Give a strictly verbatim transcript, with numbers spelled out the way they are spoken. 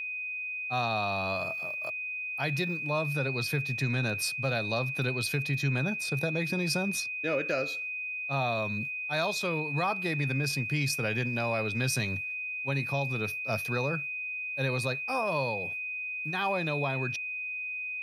Uh, I didn't love that it was fifty-two minutes, but I loved that it was fifty-two minutes, if that makes any sense. No, it does. Um, I also, Rob gave me the missing piece that I didn't know I was missing when he called it a, a thriller. And it was like, oh, now I know why we're